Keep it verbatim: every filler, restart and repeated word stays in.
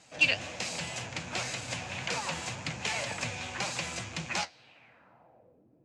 切る。